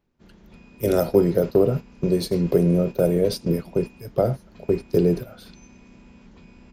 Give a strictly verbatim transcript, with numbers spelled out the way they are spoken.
En la Judicatura desempeñó tareas de juez de paz, juez de letras.